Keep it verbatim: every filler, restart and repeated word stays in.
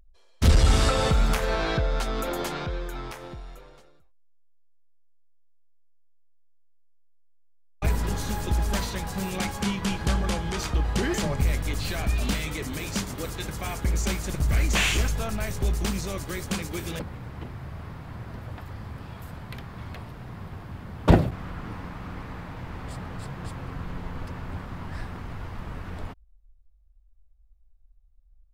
Clean like Pee Wee Herman or Mister Big. So a cat get shot, a man get maced. What did the five fingers say to the face? Yes, the nice little booties are great when they wiggling.